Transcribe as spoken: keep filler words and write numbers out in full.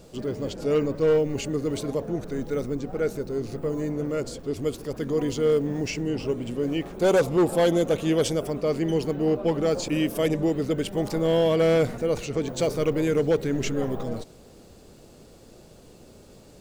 że to jest nasz cel, no to musimy zdobyć te dwa punkty i teraz będzie presja, to jest zupełnie inny mecz. To jest mecz w kategorii, że musimy już robić wynik. Teraz był fajny, taki właśnie na fantazji, można było pograć i fajnie byłoby zdobyć punkty, no ale teraz przychodzi czas na robienie roboty i musimy ją wykonać.